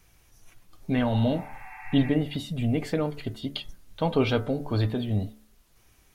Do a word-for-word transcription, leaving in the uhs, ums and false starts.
Néanmoins, il bénéficie d'une excellente critique tant au Japon qu'aux États-Unis.